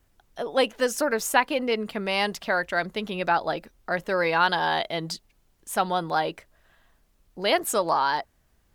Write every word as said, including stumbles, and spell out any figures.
like the sort of second in command character, I'm thinking about like Arthuriana and someone like Lancelot.